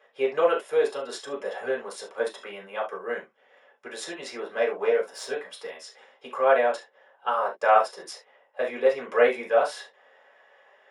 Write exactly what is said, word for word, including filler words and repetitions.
He had not at first understood that Herne was supposed to be in the upper room, but as soon as he was made aware of the circumstance, he cried out, "Ah, dastards, have you let him brave you thus?"